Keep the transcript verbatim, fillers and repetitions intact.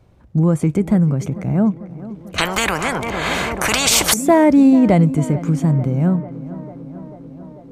무엇을 뜻하는 것일까요? 반대로는 그리 쉽사리라는 뜻의 부사인데요.